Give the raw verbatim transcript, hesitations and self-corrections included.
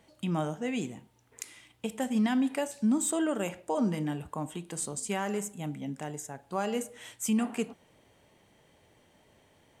y modos de vida. Estas dinámicas no solo responden a los conflictos sociales y ambientales actuales, sino que